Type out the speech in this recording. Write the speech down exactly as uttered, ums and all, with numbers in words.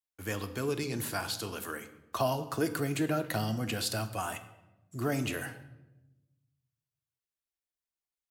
Availability and fast delivery. Call, click Grainger dot com or just stop by. Grainger.